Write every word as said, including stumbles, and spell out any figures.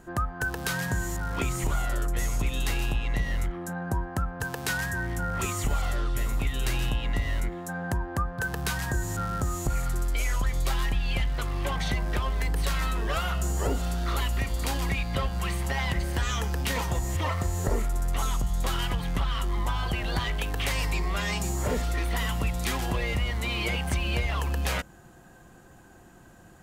We swerving, we leaning. We swerving, we leaning. Everybody at the function gonna turn up. Clapping booty, throwing stacks, I don't give a fuck. Pop bottles, pop Molly like a candy, man. It's how we do it in the A T L.